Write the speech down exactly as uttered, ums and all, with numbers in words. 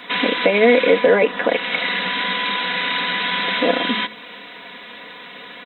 Right there is a right click. So